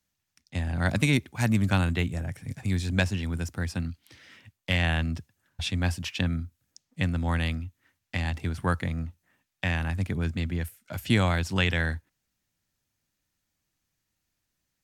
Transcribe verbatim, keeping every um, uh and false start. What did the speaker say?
And or I think he hadn't even gone on a date yet. Actually, I think he was just messaging with this person, and she messaged him in the morning, and he was working. And I think it was maybe a, a few hours later.